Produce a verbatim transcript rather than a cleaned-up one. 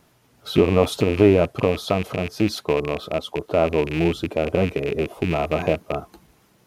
Sur nostre via pro San Francisco nos ascoltava un musica reggae e fumava herba.